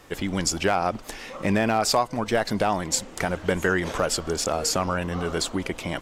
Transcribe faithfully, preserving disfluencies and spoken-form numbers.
if he wins the job. And then uh, sophomore Jackson Dowling's kind of been very impressive this uh, summer and into this week of camp.